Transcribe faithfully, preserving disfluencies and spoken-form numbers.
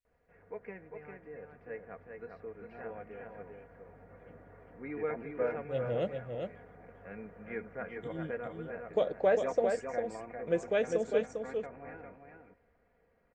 What gave you the idea to take up this sort of challenge? Were you working for somewhere? And you perhaps got fed up with that? Quais são, mas quais são suas